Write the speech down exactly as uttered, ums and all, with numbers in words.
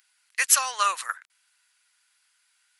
It's all over.